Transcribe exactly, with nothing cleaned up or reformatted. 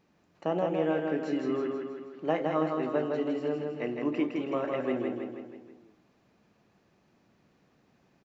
Tanah Merah Kechil Road, Lighthouse Evangelism and Bukit Timah Avenue.